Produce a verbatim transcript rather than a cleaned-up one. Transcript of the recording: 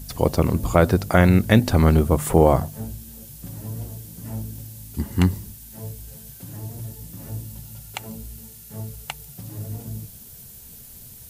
Spartan und bereitet ein Enter-Manöver vor. Mhm.